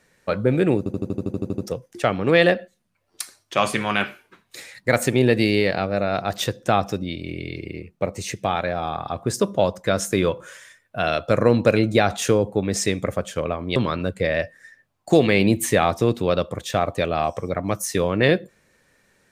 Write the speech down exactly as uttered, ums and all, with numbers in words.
Il benvenuto. Ciao Emanuele. Ciao Simone. Grazie mille di aver accettato di partecipare a, a questo podcast. Io eh, per rompere il ghiaccio, come sempre, faccio la mia domanda, che è: come hai iniziato tu ad approcciarti alla programmazione?